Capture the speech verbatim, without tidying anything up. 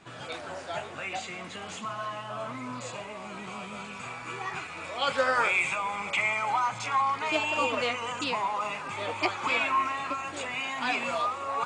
They seem to smile and say, Roger. We don't care what your name is, boy. We'll never change you.